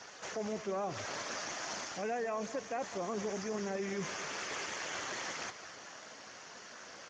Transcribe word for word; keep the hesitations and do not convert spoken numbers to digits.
promontoire. Voilà, il y a un setup. Aujourd'hui, on a eu